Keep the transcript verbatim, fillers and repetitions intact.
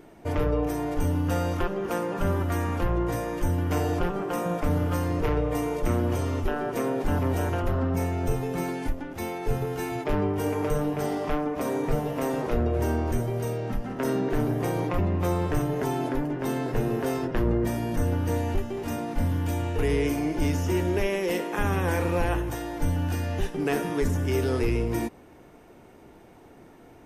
Nek wis iling